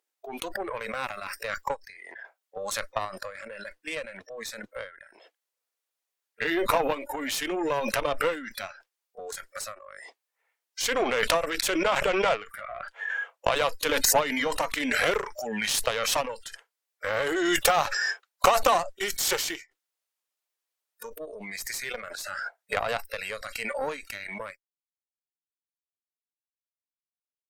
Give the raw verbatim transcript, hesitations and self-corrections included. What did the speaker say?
Kun Tupun oli määrä lähteä kotiin, Uuseppa antoi hänelle pienen puisen pöydän. Niin kauan kuin sinulla on tämä pöytä, Uuseppa sanoi. Sinun ei tarvitse nähdä nälkää. Ajattelet vain jotakin herkullista ja sanot, pöytä, kata itsesi. Tupu ummisti silmänsä ja ajatteli jotakin oikein maittaa.